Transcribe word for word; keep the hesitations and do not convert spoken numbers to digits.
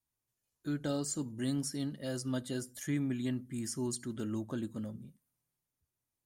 It also brings in as much as three million pesos to the local economy.